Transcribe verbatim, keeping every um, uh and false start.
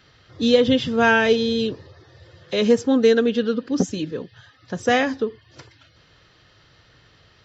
e a gente vai é, respondendo à medida do possível, tá certo?